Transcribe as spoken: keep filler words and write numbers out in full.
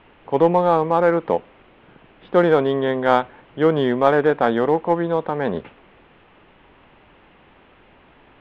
子供が生まれると、一人の人間が世に生まれ出た喜びのために、